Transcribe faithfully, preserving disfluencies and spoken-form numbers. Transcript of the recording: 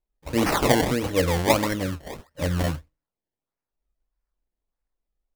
these coaches where they run in and, and then